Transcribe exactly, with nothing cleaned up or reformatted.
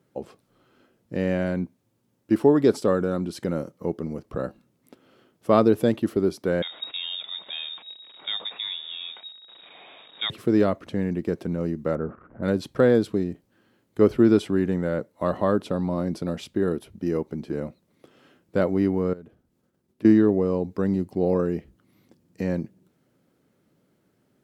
And before we get started, I'm just going to open with prayer. Father, thank you for this day. Thank you for the opportunity to get to know you better. And I just pray as we go through this reading that our hearts, our minds, and our spirits would be open to you, that we would do your will, bring you glory, and